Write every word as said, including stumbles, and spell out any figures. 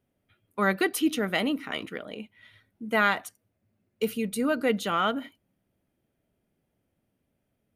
or a good teacher of any kind, really, that if you do a good job,